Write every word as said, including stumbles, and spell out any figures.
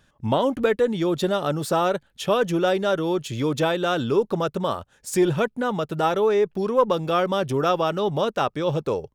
Mountbatten યોજના અનુસાર, છ જુલાઈના રોજ યોજાયેલા લોકમતમાં સિલ્હટના મતદારોએ પૂર્વ બંગાળમાં જોડાવાનો મત આપ્યો હતો.